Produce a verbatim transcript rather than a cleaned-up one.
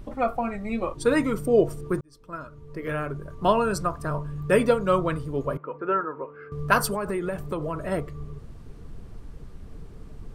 What about Finding Nemo? So they go forth with this plan to get out of there. Marlin is knocked out. They don't know when he will wake up, so they're in a rush. That's why they left the one egg.